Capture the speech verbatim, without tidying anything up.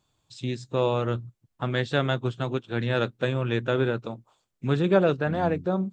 इस चीज का। और हमेशा मैं कुछ ना कुछ घड़ियां रखता ही हूँ, लेता भी रहता हूँ। मुझे क्या लगता है ना यार, हम्म। एकदम